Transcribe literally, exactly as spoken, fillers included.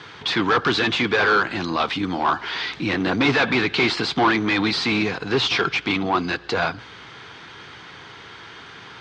to represent you better and love you more. And uh, may that be the case this morning. May we see uh, this church being one that uh,